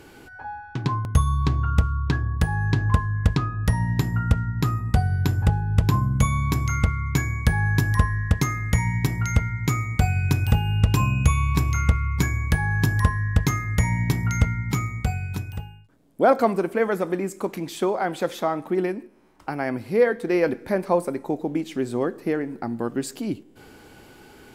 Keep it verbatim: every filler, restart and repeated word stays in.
Welcome to the Flavors of Belize cooking show. I'm Chef Sean Quillen, and I am here today at the penthouse at the Cocoa Beach Resort here in Ambergris Caye.